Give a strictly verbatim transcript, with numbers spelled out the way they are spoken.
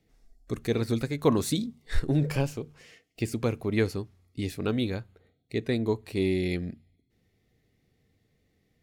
Porque resulta que conocí un caso que es súper curioso y es una amiga que tengo que